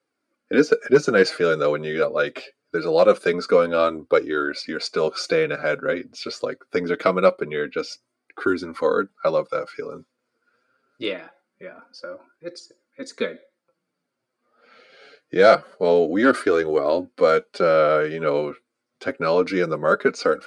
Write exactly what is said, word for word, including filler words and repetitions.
It is it is a nice feeling though when you got like there's a lot of things going on, but you're you're still staying ahead, right? It's just like things are coming up and you're just cruising forward. I love that feeling. Yeah, yeah. So it's it's good. Yeah. Well, we are feeling well, but uh, you know, technology and the markets aren't